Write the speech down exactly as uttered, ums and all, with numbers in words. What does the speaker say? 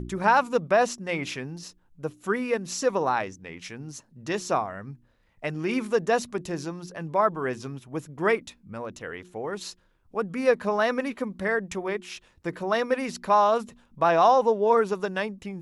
To have the best nations, the free and civilized nations, disarm, and leave the despotisms and barbarisms with great military force, would be a calamity compared to which the calamities caused by all the wars of the nineteenth